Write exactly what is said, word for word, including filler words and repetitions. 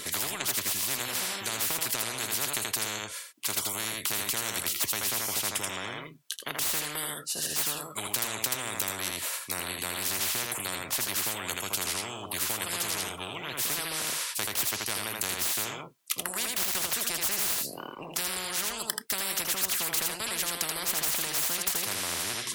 C'est gros, là, ce que tu dis, là. Dans le fond, tu es en train de dire que tu as trouvé quelqu'un avec qui tu peux être cent pour cent toi-même. Absolument, ça c'est ça. Autant, autant dans les, dans les, dans les échecs ou dans, tu sais, des fois on l'a pas toujours, ou des fois on l'a pas toujours beau, là, tu sais. Fait que tu peux te permettre d'être ça. Oui, puis surtout que, tu sais, de nos jours, quand il y a quelque chose qui fonctionne pas, les gens ont tendance à se laisser, tu sais.